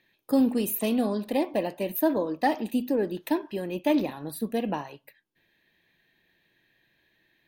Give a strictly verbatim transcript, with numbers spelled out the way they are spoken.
Conquista inoltre per la terza volta il titolo di campione italiano Superbike.